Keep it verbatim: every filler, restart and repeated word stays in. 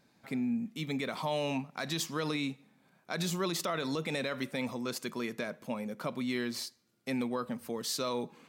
I can even get a home. I just really, I just really started looking at everything holistically at that point, a couple years in the working force. So